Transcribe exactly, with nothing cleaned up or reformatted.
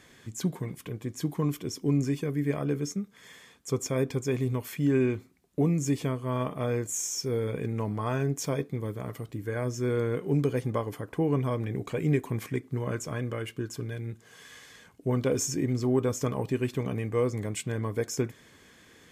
die Zukunft. Und die Zukunft ist unsicher, wie wir alle wissen. Zurzeit tatsächlich noch viel unsicherer als äh, in normalen Zeiten, weil wir einfach diverse unberechenbare Faktoren haben, den Ukraine-Konflikt nur als ein Beispiel zu nennen. Und da ist es eben so, dass dann auch die Richtung an den Börsen ganz schnell mal wechselt.